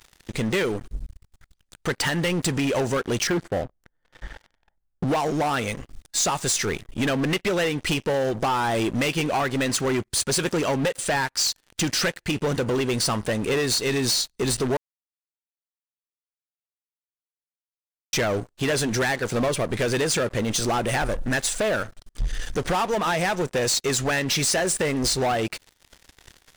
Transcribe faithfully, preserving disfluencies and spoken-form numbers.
you can do, pretending to be overtly truthful while lying, sophistry, you know, manipulating people by making arguments where you specifically omit facts to trick people into believing something. It is, it is, it is the worst show. He doesn't drag her for the most part because it is her opinion. She's allowed to have it, and that's fair. The problem I have with this is when she says things like,